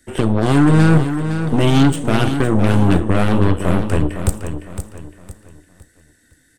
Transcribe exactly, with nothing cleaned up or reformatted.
The warrior means faster when the ground is opened.